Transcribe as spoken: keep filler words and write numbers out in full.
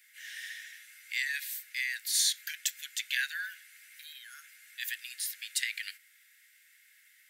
If it's good to put together, or if it needs to be taken apart.